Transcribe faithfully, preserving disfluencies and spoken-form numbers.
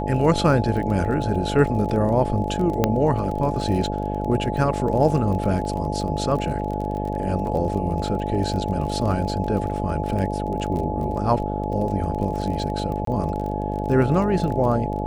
In more scientific matters, it is certain that there are often two or more hypotheses which account for all the known facts on some subject, and although in such cases men of science endeavor to find facts which will rule out all the hypotheses except one, there is no reason why,